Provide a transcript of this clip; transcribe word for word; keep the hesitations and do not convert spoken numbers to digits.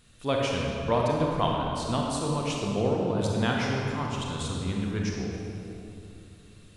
Flexion brought into prominence not so much the moral as the natural consciousness of the individual.